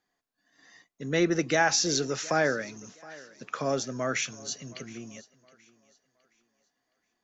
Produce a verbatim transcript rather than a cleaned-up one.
It may be the gases of the firing that cause the Martians inconvenient.